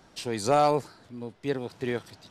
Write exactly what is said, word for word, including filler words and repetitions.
Что и зал, ну, первых трех